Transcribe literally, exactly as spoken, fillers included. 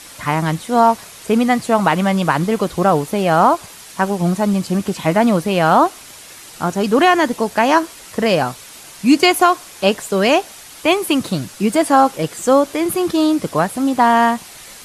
다양한 추억, 재미난 추억 많이 많이 만들고 돌아오세요. 사구공사님 재밌게 잘 다녀오세요. 어, 저희 노래 하나 듣고 올까요? 그래요. 유재석 엑소의 댄싱 킹. 유재석 엑소 댄싱 킹 듣고 왔습니다.